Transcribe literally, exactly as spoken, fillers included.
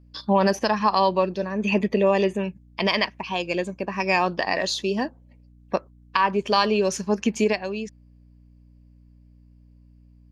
هو انا الصراحه اه برضو انا عندي حته اللي هو لازم انا انا في حاجه لازم كده حاجه اقعد اقرش فيها. فقعد يطلع لي وصفات كتيره قوي.